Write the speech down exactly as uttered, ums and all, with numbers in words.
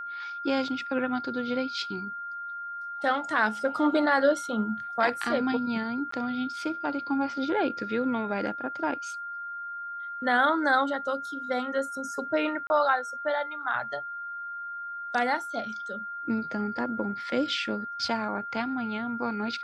E aí a gente programa tudo direitinho. Então tá, fica combinado assim. Pode ser. Amanhã, então, a gente se fala e conversa direito, viu? Não vai dar pra trás. Não, não, já tô aqui vendo, assim, super empolgada, super animada. Vai dar certo. Então tá bom, fechou. Tchau, até amanhã, boa noite.